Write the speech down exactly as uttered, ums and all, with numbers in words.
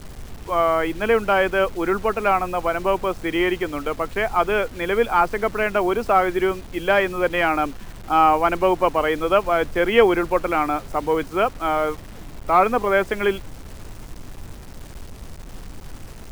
ഇന്നലെ ഉണ്ടായത് ഉരുൾപൊട്ടലാണെന്ന് വനംവകുപ്പ് സ്ഥിരീകരിക്കുന്നുണ്ട്. പക്ഷേ അത് നിലവിൽ ആശങ്കപ്പെടേണ്ട ഒരു സാഹചര്യവും ഇല്ല എന്ന് തന്നെയാണ് വനംവകുപ്പ് പറയുന്നത്. ചെറിയ ഉരുൾപൊട്ടലാണ് സംഭവിച്ചത്. താഴ്ന്ന പ്രദേശങ്ങളിൽ